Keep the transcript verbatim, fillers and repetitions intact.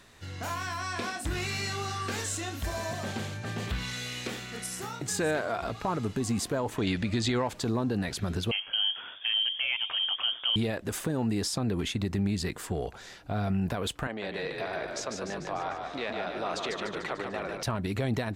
It's a, a part of a busy spell for you because you're off to London next month as well. Yeah, the film The Asunder, which you did the music for, um, that was premiered at uh, Sunderland Empire yeah, yeah, last year. I remember covering that at the time. But you're going down